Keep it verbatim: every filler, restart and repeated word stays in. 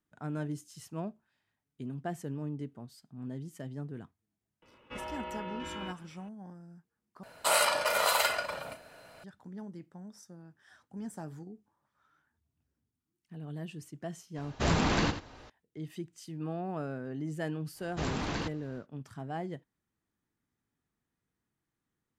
un investissement et non pas seulement une dépense. À mon avis, ça vient de là. Est-ce qu'il y a un tabou sur l'argent euh, quand... dire combien on dépense, euh, combien ça vaut? Alors là, je ne sais pas s'il y a un tabou. Effectivement, euh, les annonceurs avec lesquels euh, on travaille